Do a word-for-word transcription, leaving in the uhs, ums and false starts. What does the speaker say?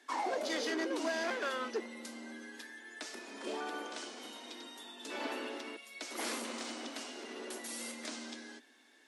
Magician in the world!